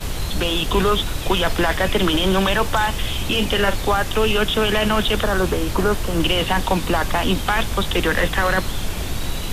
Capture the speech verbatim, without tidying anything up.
vehículos cuya placa termine en número par, y entre las cuatro y ocho de la noche para los vehículos que ingresan con placa impar posterior a esta hora